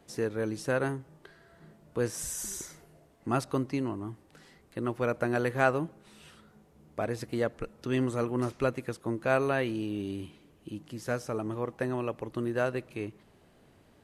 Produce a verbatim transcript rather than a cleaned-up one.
se realizara pues más continuo, ¿no? Que no fuera tan alejado. Parece que ya pl- tuvimos algunas pláticas con Carla y, y quizás a lo mejor tengamos la oportunidad de que